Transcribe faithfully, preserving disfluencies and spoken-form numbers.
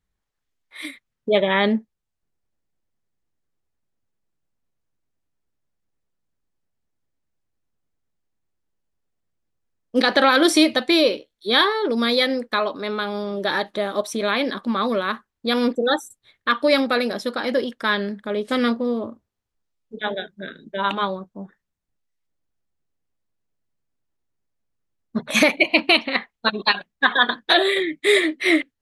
Ya kan? Nggak terlalu sih, tapi ya lumayan kalau memang nggak ada opsi lain, aku mau lah. Yang jelas, aku yang paling nggak suka itu ikan. Kalau ikan aku nggak nggak nggak nggak mau aku. Oke, mantap.